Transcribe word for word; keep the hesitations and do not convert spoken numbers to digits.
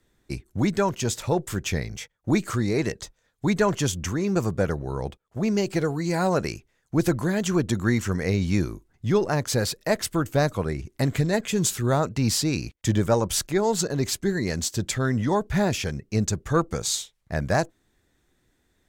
We don't just hope for change, we create it. We don't just dream of a better world, we make it a reality. With a graduate degree from A U, you'll access expert faculty and connections throughout D C to develop skills and experience to turn your passion into purpose. And that